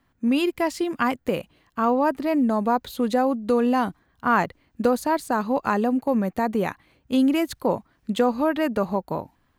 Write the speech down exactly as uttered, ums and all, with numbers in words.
ᱢᱤᱨ ᱠᱟᱥᱤᱢ ᱟᱡᱛᱮ ᱟᱣᱭᱟᱫᱷ ᱨᱮᱱ ᱱᱚᱵᱟᱵ ᱥᱩᱡᱟ-ᱩᱫᱽ-ᱫᱳᱞᱟ ᱟᱨ ᱫᱚᱥᱟᱨ ᱥᱟᱦᱚ ᱟᱞᱚᱢ ᱠᱚ ᱢᱮᱛᱟ ᱫᱮᱭᱟ ᱤᱝᱨᱮᱡᱽ ᱠᱚ ᱡᱚᱦᱚᱲ ᱨᱮ ᱫᱚᱦᱚ ᱠᱚ ᱾